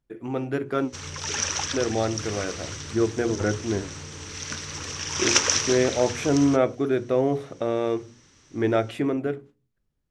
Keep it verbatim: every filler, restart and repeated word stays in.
मंदिर का निर्माण करवाया था जो अपने भारत में। इसमें ऑप्शन मैं आपको देता हूँ, मीनाक्षी मंदिर,